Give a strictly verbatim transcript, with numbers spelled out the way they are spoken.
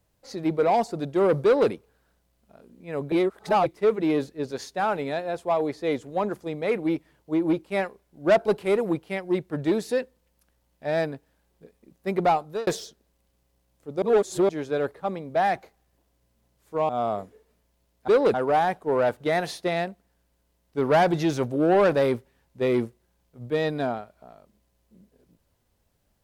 but also the durability. Uh, you know, activity is, is astounding. That's why we say it's wonderfully made. We, we, we can't replicate it. We can't reproduce it. And think about this. For those soldiers that are coming back from uh, Iraq or Afghanistan, the ravages of war, they've, they've been uh, uh,